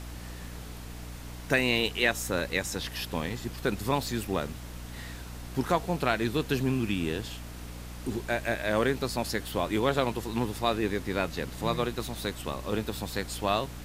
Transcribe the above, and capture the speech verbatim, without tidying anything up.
têm essa, essas questões e, portanto, vão se isolando. Porque, ao contrário de outras minorias, a, a, a orientação sexual, e agora já não estou, não estou a falar de identidade de género, estou a falar de orientação sexual. A orientação sexual